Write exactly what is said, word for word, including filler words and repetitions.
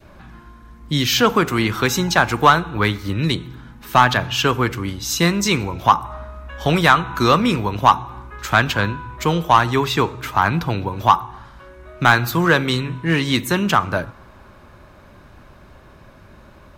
以社会主义核心价值观为引领，发展社会主义先进文化，弘扬革命文化，传承中华优秀传统文化，满足人民日益增长的